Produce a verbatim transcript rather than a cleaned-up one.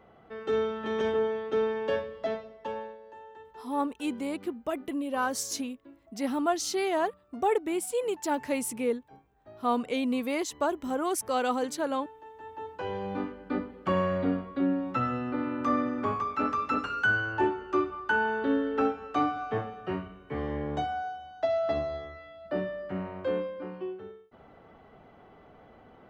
हम ई देखि बड्ड निराश छी जे हमर शेयर बड़ बेसी नीचाँ खसि गेल। हम एहि निवेश पर भरोस कऽ रहल छलहुँ।